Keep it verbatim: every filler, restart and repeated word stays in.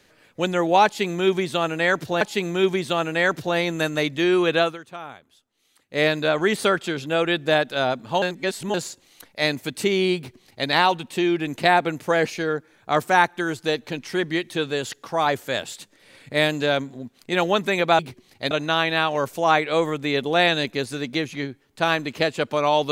when they're watching movies on an airplane, watching movies on an airplane than they do at other times. And uh, researchers noted that uh, homesickness and fatigue and altitude and cabin pressure are factors that contribute to this cry fest. And, um, you know, one thing about a nine-hour flight over the Atlantic is that it gives you time to catch up on all the